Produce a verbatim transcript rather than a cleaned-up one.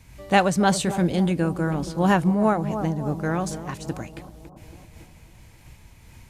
That was Muster from Indigo Girls. We'll have more with Indigo Girls after the break.